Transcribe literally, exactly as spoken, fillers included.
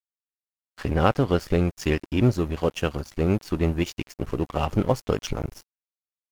Renate Rössling zählt ebenso wie Roger Rössling zu den wichtigsten Fotografen Ostdeutschlands.